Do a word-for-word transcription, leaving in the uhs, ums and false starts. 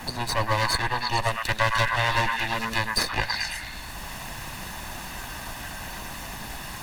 Desaparecieron durante la Guerra de la Independencia.